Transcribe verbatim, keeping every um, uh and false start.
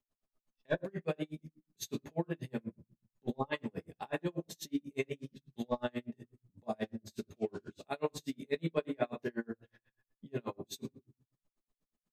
Everybody supported him blindly. I don't see any blind Biden supporters. I don't see anybody out there, you know,